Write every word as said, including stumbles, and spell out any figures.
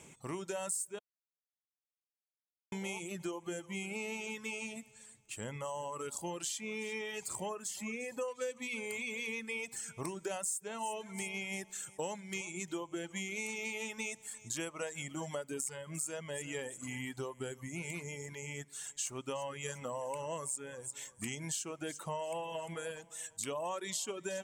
رو دست امید و ببینید کنار خورشید خورشید و ببینید رو دست امید امید و ببینید جبرائیل اومده زمزمه عید و ببینید شدای نازل دین شده کامل جاری شده